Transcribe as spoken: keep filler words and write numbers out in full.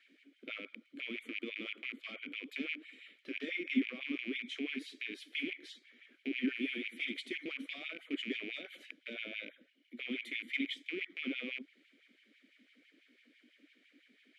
uh, going from Bill nine point five to Bill ten. Today, the ROM of the week choice is Phoenix. We'll be reviewing Phoenix two point five, which will be on the left, uh, going to Phoenix three point oh,